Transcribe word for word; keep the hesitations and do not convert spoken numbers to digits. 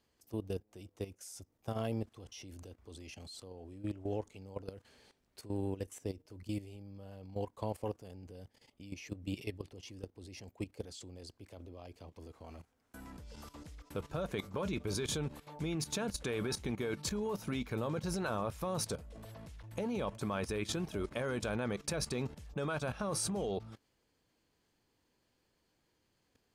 so that it takes time to achieve that position. So we will work in order to, let's say, to give him uh, more comfort, and uh, he should be able to achieve that position quicker as soon as pick up the bike out of the corner. The perfect body position means Chad Davis can go two or three kilometers an hour faster. Any optimization through aerodynamic testing, no matter how small,